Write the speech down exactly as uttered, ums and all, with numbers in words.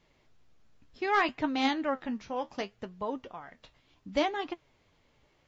Here I command or control click the boat art. Then I can